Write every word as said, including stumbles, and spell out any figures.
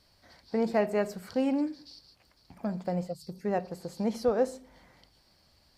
bin ich halt sehr zufrieden. Und wenn ich das Gefühl habe, dass das nicht so ist,